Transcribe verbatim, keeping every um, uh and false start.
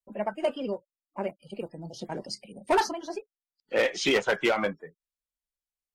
Pero a partir de aquí digo, a ver, que yo quiero que el mundo sepa lo que escribo. ¿Fue más o menos así? Eh, sí, efectivamente.